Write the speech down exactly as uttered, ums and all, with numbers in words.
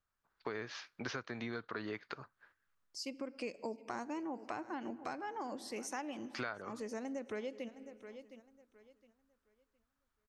pues desatendido el proyecto. Sí, porque o pagan o pagan, o pagan o se salen, o Claro, se salen del proyecto y